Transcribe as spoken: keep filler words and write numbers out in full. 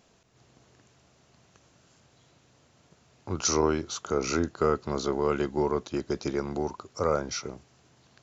джой скажи как называли город екатеринбург раньше